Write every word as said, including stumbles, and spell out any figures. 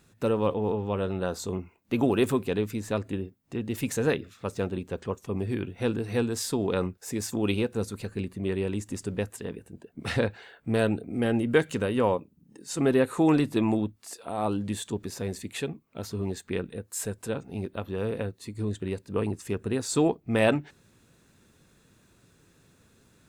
Där var, och var den där som... Det går, det funkar, det finns alltid... Det, det fixar sig, fast jag inte riktigt har klart för mig hur. Hellre, hellre så än se svårigheterna så kanske lite mer realistiskt och bättre, jag vet inte. men, men i böckerna, ja... Som en reaktion lite mot all dystopisk science fiction, alltså hungerspel et cetera. Inget, jag tycker hungerspel är jättebra, inget fel på det. Så, men